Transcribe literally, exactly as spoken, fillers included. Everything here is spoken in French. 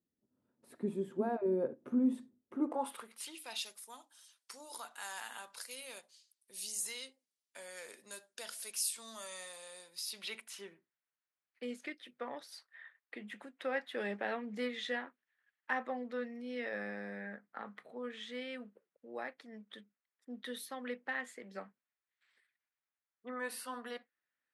Ce que ce soit, heu, plus plus constructif à chaque fois pour a après, heu, viser, heu, notre perfection, heu, subjective. Et est-ce que tu penses que du coup, toi, tu aurais par exemple déjà abandonné, heu, un projet ou quoi qui ne te qui ne te semblait pas assez bien? Il me semblait